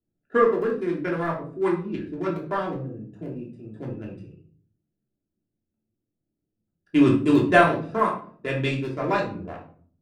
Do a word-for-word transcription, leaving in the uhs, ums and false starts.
Critical race theory has been around for forty years. It wasn't a problem in twenty eighteen, twenty nineteen. It was, it was Donald Trump that made this a lightning rod.